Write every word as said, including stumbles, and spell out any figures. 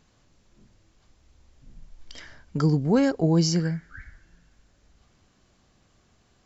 голубое озеро